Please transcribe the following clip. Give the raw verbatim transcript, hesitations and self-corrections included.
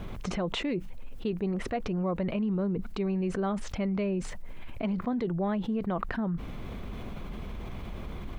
To tell truth, he had been expecting Robin any moment during these last ten days, and had wondered why he had not come.